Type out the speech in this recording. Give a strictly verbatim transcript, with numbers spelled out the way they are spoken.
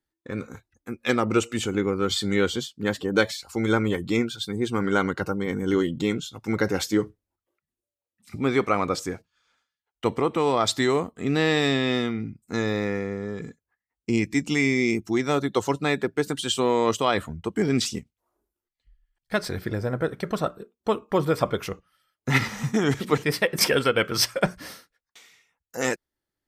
ένα, ένα μπρος πίσω λίγο εδώ στις σημειώσεις, μιας και εντάξει, αφού μιλάμε για games, θα συνεχίσουμε να μιλάμε κατά μία έννοια λίγο για games, να πούμε κάτι αστείο. Να πούμε δύο πράγματα αστεία. Το πρώτο αστείο είναι ε, οι τίτλοι που είδα ότι το Fortnite επέστρεψε στο, στο iPhone, το οποίο δεν ισχύει. Κάτσε ρε φίλε, δεν επέ... και πώς, θα... πώς, πώς δεν θα παίξω. Έτσι κι άλλως δεν έπαιζα. Ε,